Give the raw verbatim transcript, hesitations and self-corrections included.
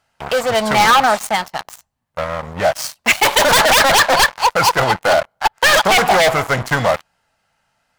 Is it a noun or a sentence? Um, yes. Let's go with that. Don't let the author think too much.